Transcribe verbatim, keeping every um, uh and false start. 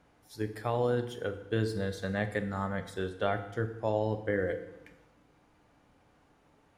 of the College of Business and Economics is Doctor Paul Barrett.